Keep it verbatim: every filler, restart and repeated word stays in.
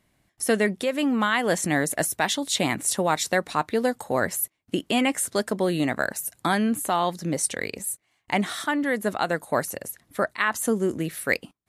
So they're giving my listeners a special chance to watch their popular course, The Inexplicable Universe, Unsolved Mysteries, and hundreds of other courses for absolutely free.